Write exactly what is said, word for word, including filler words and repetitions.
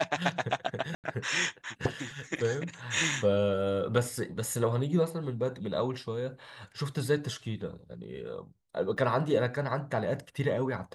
فاهم. ف بس بس لو هنيجي مثلا من بد من اول شويه، شفت ازاي التشكيله يعني. آه، كان عندي انا كان عندي تعليقات كتيره قوي على